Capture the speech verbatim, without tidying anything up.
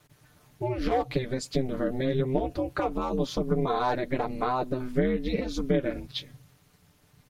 Um jockey vestindo vermelho monta um cavalo sobre uma área gramada verde exuberante.